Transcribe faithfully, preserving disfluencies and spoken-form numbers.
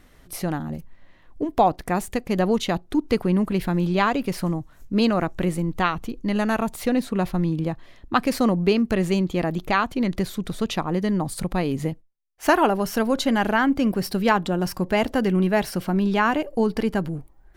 Un podcast che dà voce a tutti quei nuclei familiari che sono meno rappresentati nella narrazione sulla famiglia, ma che sono ben presenti e radicati nel tessuto sociale del nostro paese. Sarò la vostra voce narrante in questo viaggio alla scoperta dell'universo familiare oltre i tabù.